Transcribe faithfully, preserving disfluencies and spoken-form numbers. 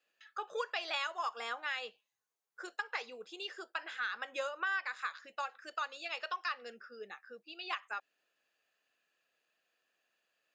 ก็พูดไปแล้วบอกแล้วไงคือตั้งแต่อยู่ที่นี่คือปัญหามันเยอะมากอะค่ะคือตอนคือตอนนี้ยังไงก็ต้องการเงินคืนอะคือพี่ไม่อยากจะ